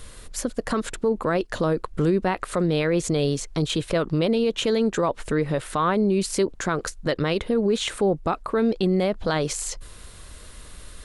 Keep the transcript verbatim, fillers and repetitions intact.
of the comfortable greatcoat blew back from Mary's knees, and she felt many a chilling drop through her fine new silk trunks that made her wish for buckram in their place.